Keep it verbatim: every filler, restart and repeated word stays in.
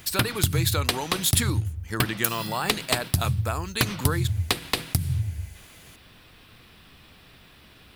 Study was based on Romans two. Hear it again online at Abounding Grace.